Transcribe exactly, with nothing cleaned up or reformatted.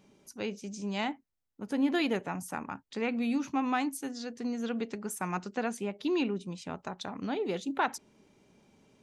w swojej dziedzinie, no to nie dojdę tam sama. Czyli jakby już mam mindset, że to nie zrobię tego sama. To teraz jakimi ludźmi się otaczam? No i wiesz, i patrz.